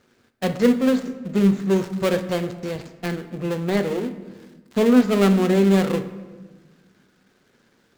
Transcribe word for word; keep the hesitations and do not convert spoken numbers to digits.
Exemples d'inflorescències en glomèrul són les de la morella